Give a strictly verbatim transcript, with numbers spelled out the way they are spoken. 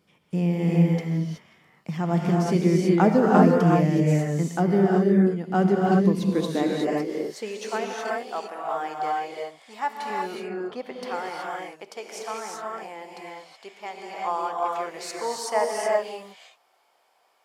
and have I considered other ideas and other, you know, other people's perspectives? So you try to keep open-minded. You have to give it time. It takes time, and depending on if you're in a school setting,